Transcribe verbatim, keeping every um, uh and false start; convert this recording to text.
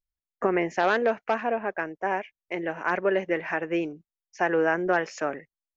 comenzaban los pájaros a cantar en los árboles del jardín, saludando al sol.